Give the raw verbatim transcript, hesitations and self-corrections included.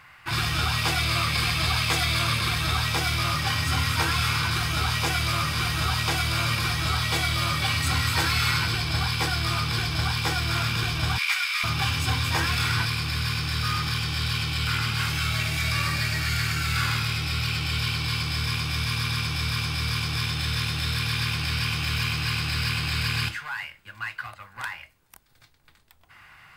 Cause a riot.